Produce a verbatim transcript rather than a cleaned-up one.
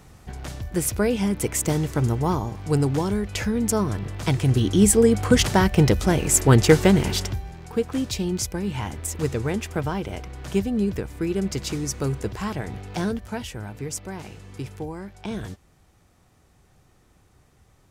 The spray heads extend from the wall when the water turns on and can be easily pushed back into place once you're finished. Quickly change spray heads with the wrench provided, giving you the freedom to choose both the pattern and pressure of your spray before and